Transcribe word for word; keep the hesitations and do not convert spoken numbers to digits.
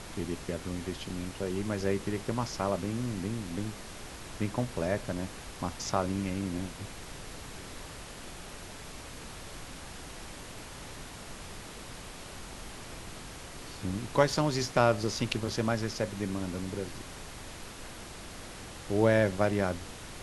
teria que haver um investimento aí, mas aí teria que ter uma sala bem, bem, bem, bem completa, né? Uma salinha aí, né? Sim. E quais são os estados assim que você mais recebe demanda no Brasil? Ou é variado?